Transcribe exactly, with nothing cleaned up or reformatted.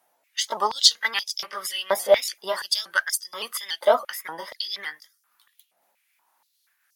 Чтобы лучше понять эту взаимосвязь, я хотел бы остановиться на трех основных элементах.